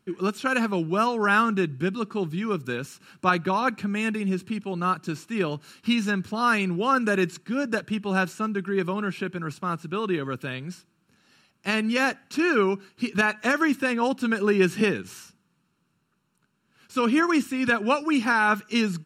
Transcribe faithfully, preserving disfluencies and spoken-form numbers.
Let's try to have a well-rounded biblical view of this. By God commanding his people not to steal, he's implying, one, that it's good that people have some degree of ownership and responsibility over things, and yet, two, he, that everything ultimately is his. So here we see that what we have is